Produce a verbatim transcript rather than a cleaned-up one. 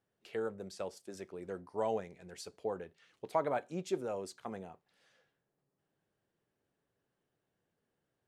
care of themselves physically. They're growing and they're supported. We'll talk about each of those coming up.